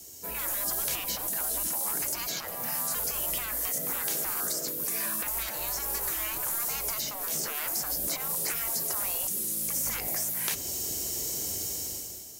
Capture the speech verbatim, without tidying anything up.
Your multiplication comes before addition, so take care of this part first. I'm not using the nine or the addition this time, so two times three is six.